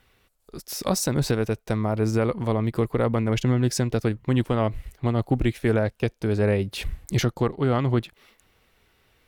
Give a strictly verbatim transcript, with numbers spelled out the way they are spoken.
azt hiszem összevetettem már ezzel valamikor korábban, de most nem emlékszem, tehát hogy mondjuk van a, van a Kubrick-féle kétezer-egy, és akkor olyan, hogy